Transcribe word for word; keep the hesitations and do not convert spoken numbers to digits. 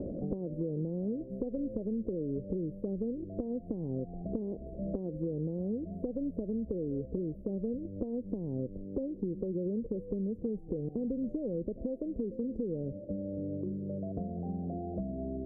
five zero nine, seven seven three, three seven five five. That's five zero nine, seven seven three, three seven five five. Thank you for your interest in this listing and enjoy the presentation tour.